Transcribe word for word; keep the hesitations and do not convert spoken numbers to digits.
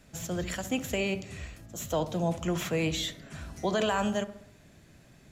Oder ich kann es nicht sehen, dass das Datum abgelaufen ist. Oder Länder,